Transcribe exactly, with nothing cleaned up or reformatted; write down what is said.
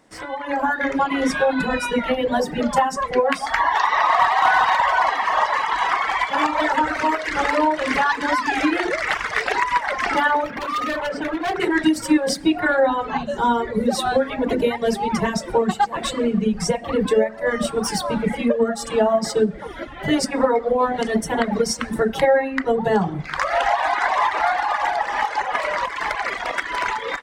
So all your hard-earned money is going towards the Gay and Lesbian Task Force. And all your hard work in the world, and God knows you need it. Now, so we'd like to introduce to you a speaker um, um, who's working with the Gay and Lesbian Task Force. She's actually the executive director, and she wants to speak a few words to y'all. So please give her a warm and attentive listening for Carrie Lobel.